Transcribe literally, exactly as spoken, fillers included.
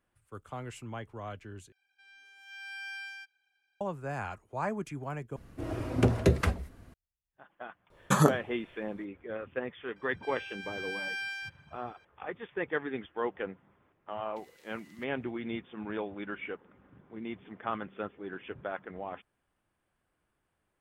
for Congressman Mike Rogers. All of that, why would you want to go? Hey, Sandy. Uh, thanks for a great question, by the way. Uh, I just think everything's broken. Uh, and, man, do we need some real leadership. We need some common sense leadership back in Washington.